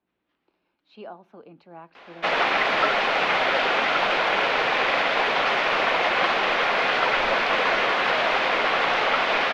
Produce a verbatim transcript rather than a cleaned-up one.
She also interacts with her